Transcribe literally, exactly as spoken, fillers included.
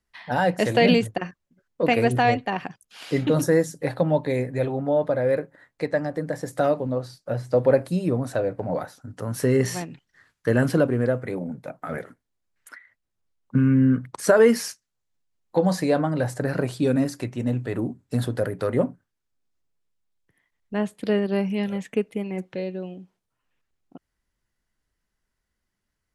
Ah, Estoy excelente. lista. Ok, Tengo esta bien. ventaja. Entonces es como que de algún modo para ver qué tan atenta has estado cuando has, has estado por aquí y vamos a ver cómo vas. Entonces, Bueno, te lanzo la primera pregunta. A ver, mm, ¿sabes cómo se llaman las tres regiones que tiene el Perú en su territorio? las tres regiones que tiene Perú.